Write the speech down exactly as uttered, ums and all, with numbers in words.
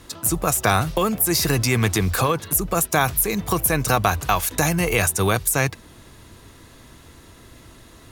Superstar und sichere dir mit dem Code Superstar zehn Prozent Rabatt auf deine erste Website